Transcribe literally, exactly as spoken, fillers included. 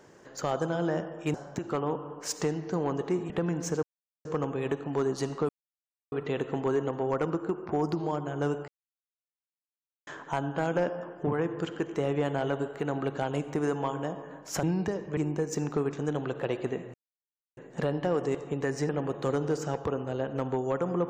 So அதனால் சத்துக்களும் ஸ்ட்ரென்த்தும் வந்துட்டு விட்டமின் சிறப்பு நம்ம எடுக்கும்போது, ஜின்கோ விட்டு எடுக்கும்போது நம்ம உடம்புக்கு போதுமான அளவுக்கு அன்றாட உழைப்பிற்கு தேவையான அளவுக்கு நம்மளுக்கு அனைத்து விதமான சந்த இந்த ஜின்கோ வீட்டிலேருந்து நம்மளுக்கு கிடைக்குது. ரெண்டாவது, இந்த ஜின் நம்ம தொடர்ந்து சாப்பிட்றதுனால நம்ம உடம்புல